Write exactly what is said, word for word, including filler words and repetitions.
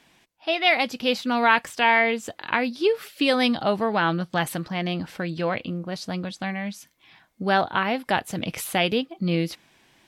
Hey there, educational rock stars. Are you feeling overwhelmed with lesson planning for your English language learners? Well, I've got some exciting news.